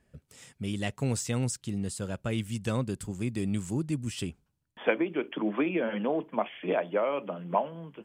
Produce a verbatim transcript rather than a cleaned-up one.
Mais il a conscience qu'il ne sera pas évident de trouver de nouveaux débouchés. Vous savez, de trouver un autre marché ailleurs dans le monde,